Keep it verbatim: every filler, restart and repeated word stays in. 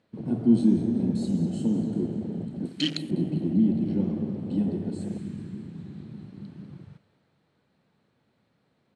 imposée, même s'il me semble que le pic de l'épidémie est déjà bien dépassé.